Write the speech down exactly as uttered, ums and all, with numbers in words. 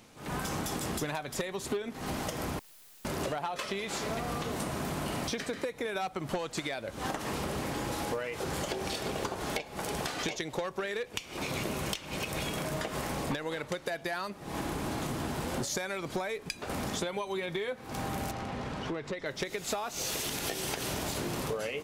We're going to have a tablespoon of our house cheese, just to thicken it up and pull it together. Great. Just incorporate it. And then we're going to put that down the center of the plate. So then what we're going to do is we're going to take our chicken sauce. Great.